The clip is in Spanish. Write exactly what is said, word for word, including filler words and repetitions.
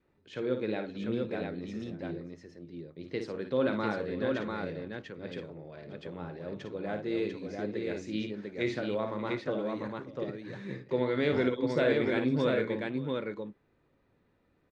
Yo veo que la limitan en ese sentido, ¿viste? Sobre todo la madre, ¿no? La madre, Nacho, Nacho como bueno, Nacho mal, le da un chocolate y siente que así ella lo ama más, ella lo ama más todavía. Como que medio que lo usa de mecanismo de recompensa.